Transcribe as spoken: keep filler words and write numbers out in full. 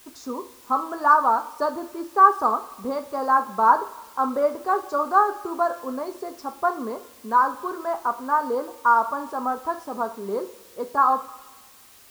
भिक्षु हमलावा सदतिस्सा सँ भेंट कयलाक बाद अम्बेडकर चौदह अक्टूबर उन्नैस सए छप्पन में नागपुर में अपना लेल आ अपन समर्थक सभक लेल एकटा